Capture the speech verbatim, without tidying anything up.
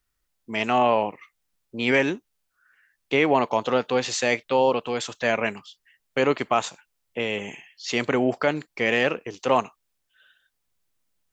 menor nivel que, bueno, controla todo ese sector o todos esos terrenos. Pero ¿qué pasa? Eh, siempre buscan querer el trono.